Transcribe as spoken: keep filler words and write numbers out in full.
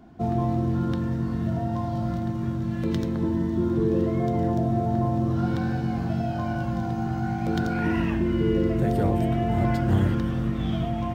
Thank y'all for coming out tonight.